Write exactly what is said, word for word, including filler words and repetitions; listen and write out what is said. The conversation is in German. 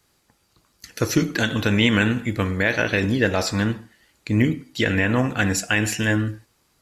Verfügt ein Unternehmen über mehrere Niederlassungen, genügt die Ernennung eines einzelnen